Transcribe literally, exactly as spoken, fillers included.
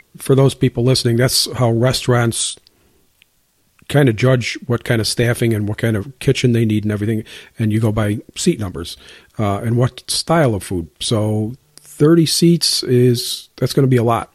for those people listening, that's how restaurants kind of judge what kind of staffing and what kind of kitchen they need and everything. And you go by seat numbers uh, and what style of food. So thirty seats is, that's going to be a lot.